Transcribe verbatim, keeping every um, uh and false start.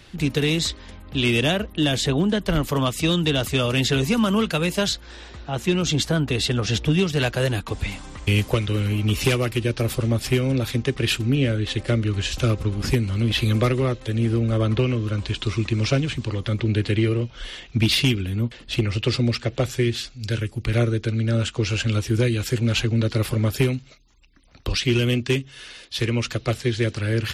veintitrés, liderar la segunda transformación de la ciudad orense. Lo decía Manuel Cabezas hace unos instantes en los estudios de la cadena COPE. Eh, cuando iniciaba aquella transformación, la gente presumía de ese cambio que se estaba produciendo, ¿no? Y sin embargo ha tenido un abandono durante estos últimos años y por lo tanto un deterioro visible, ¿no? Si nosotros somos capaces de recuperar determinadas cosas en la ciudad y hacer una segunda transformación, posiblemente seremos capaces de atraer